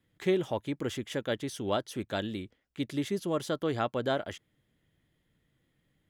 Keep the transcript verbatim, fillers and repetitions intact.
मुखेल हॉकी प्रशिक्षकाची सुवात स्विकारली, कितलींशींच वर्सां तो ह्या पदार आशिल्लो.